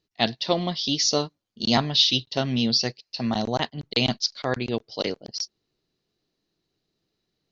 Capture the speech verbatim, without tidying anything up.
Add Tomohisa Yamashita music to my Latin dance cardio playlist.